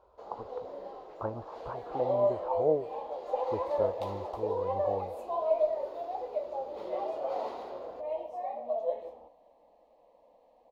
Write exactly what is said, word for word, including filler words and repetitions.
Quick, I'm stifling this hole, whispered an imploring voice.